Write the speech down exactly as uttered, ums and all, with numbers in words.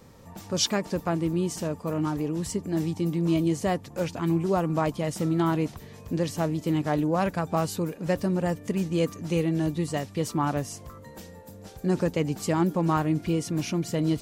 Për shkak të pandemisë së koronavirusit, në vitin dy mijë e njëzet është anuluar mbajtja e seminarit, ndërsa vitin e kaluar ka pasur vetëm rreth tridhjetë deri në dyzet pjesëmarrës. Në këtë edicion po marrin pjesë më shumë se